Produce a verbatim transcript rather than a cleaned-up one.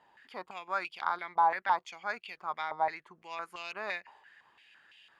کتابایی که الان برای بچه‌های کتاب اولی تو بازاره